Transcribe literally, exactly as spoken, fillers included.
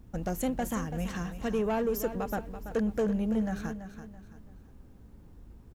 ผลต่อเส้นประสาทไหมคะพอดีว่ารู้สึกว่าแบบตึงๆนิดนึงอะค่ะ